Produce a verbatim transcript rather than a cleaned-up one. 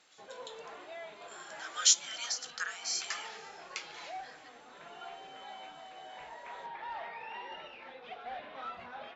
Домашний арест, вторая серия.